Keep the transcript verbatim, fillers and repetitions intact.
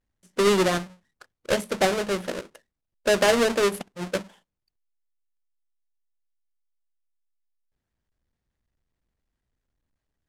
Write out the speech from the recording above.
Instagram, es totalmente diferente, totalmente diferente.